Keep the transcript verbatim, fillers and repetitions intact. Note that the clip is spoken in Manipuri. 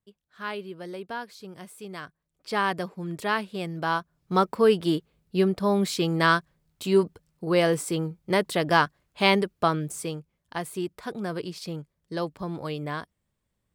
ꯍꯥꯏꯔꯤꯕ ꯂꯩꯕꯥꯛꯁꯤꯡ ꯑꯁꯤꯅ ꯆꯥꯗ ꯍꯨꯝꯗ꯭ꯔꯥ ꯍꯦꯟꯕ ꯃꯈꯣꯏꯒꯤ ꯌꯨꯝꯊꯣꯡꯁꯤꯡꯅ ꯇ꯭ꯌꯨꯕ ꯋꯦꯜꯁꯤꯡ ꯅꯠꯇ꯭ꯔꯒ ꯍꯦꯟꯗ ꯄꯝꯞꯁꯤꯡ ꯑꯁꯤ ꯊꯛꯅꯕ ꯏꯁꯤꯡ ꯂꯧꯐꯝ ꯑꯣꯏꯅ